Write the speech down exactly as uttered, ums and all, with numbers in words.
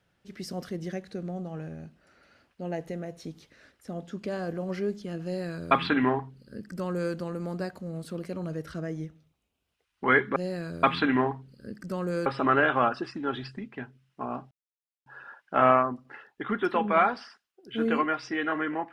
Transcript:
qui puisse entrer directement dans, le, dans la thématique. C'est en tout cas l'enjeu qu'il y avait euh, Absolument. Dans, le, dans le mandat qu'on, sur lequel on avait travaillé. Oui, bah, euh, absolument. Dans le... Ça m'a l'air assez synergistique. Voilà. Euh, écoute, le temps passe. Je oui. te remercie énormément